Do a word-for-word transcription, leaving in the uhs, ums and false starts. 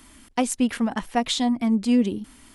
I speak from affection and duty.